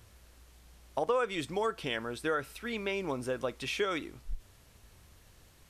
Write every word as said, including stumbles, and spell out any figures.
Although I've used more cameras, there are three main ones I'd like to show you.